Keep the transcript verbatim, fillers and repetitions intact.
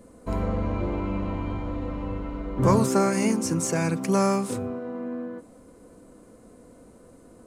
Both our hands inside a glove.